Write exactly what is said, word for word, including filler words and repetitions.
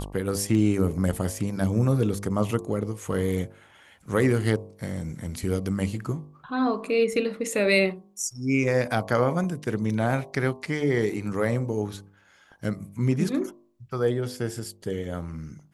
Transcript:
Pero sí, me fascina. Uno de los que más recuerdo fue Radiohead en, en Ciudad de México. Ah, ok, sí lo fuiste a ver. Sí, eh, acababan de terminar, creo que In Rainbows. Em, mi disco Ujú. favorito de ellos es este.